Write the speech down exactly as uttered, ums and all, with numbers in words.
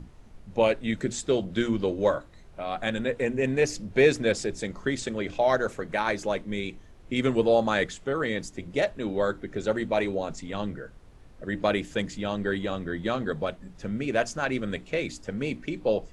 but you could still do the work. Uh, and in, in, in this business, it's increasingly harder for guys like me, even with all my experience, to get new work because everybody wants younger. Everybody thinks younger, younger, younger. But to me, that's not even the case. To me, people